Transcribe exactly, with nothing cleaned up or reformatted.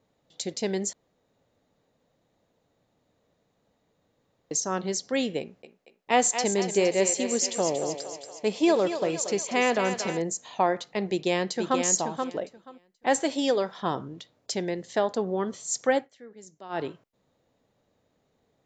to Timmins on his breathing. As Timmins did as he was told, the healer placed his hand on Timmins' heart and began to hum softly. As the healer hummed, Timmins felt a warmth spread through his body.